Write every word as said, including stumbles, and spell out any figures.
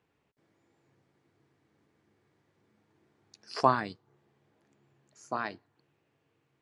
Fine. Fine.